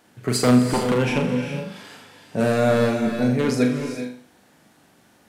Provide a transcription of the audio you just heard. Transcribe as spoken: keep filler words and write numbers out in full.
percent good condition. Um, and here's the